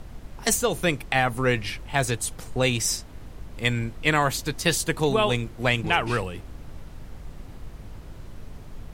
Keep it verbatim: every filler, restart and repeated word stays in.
I still think average has its place in in our statistical well, ling- language. Not really.